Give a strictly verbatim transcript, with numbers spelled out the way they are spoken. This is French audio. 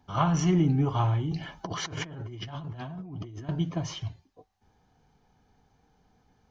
Raser les murailles pour se faire des jardins ou des habitations.